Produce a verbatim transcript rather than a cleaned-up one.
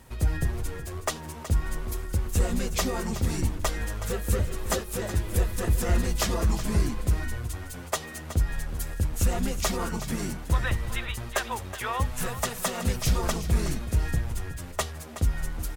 Femi Jolubi, Femi Jolubi, Femi Jolubi, Femi Jolubi.